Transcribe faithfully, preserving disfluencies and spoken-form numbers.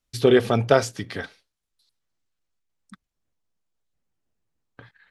Historia fantástica.